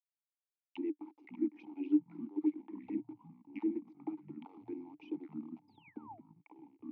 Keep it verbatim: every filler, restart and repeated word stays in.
Les particules chargées plus loin sont touchées par un mauvais espace de contenement chargé.